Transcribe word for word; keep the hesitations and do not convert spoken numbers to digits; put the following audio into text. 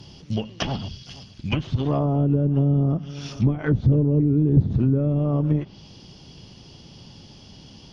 بشرى لنا معشر الإسلام